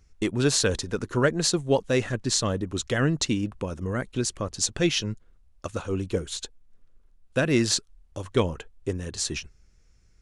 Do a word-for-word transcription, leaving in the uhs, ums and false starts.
It was asserted that the correctness of what they had decided was guaranteed by the miraculous participation of the Holy Ghost, that is, of God, in their decision.